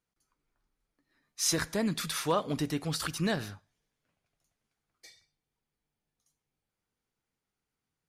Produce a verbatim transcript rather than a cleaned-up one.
Certaines toutefois ont été construites neuves.